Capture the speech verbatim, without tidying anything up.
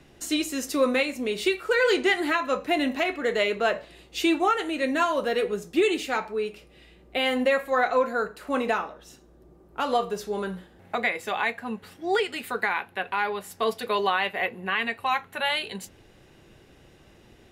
ceases to amaze me. She clearly didn't have a pen and paper today, but she wanted me to know that it was beauty shop week and therefore I owed her twenty dollars. I love this woman. Okay, so I completely forgot that I was supposed to go live at nine o'clock today. And